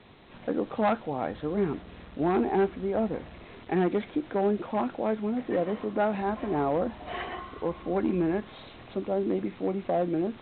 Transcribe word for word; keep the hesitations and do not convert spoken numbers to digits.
I go clockwise around, one after the other. And I just keep going clockwise one after the other for about half an hour or forty minutes, sometimes maybe forty-five minutes.